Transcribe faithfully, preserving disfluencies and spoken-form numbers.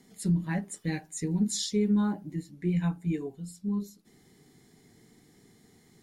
zum Reizreaktionsschema des Behaviorismus.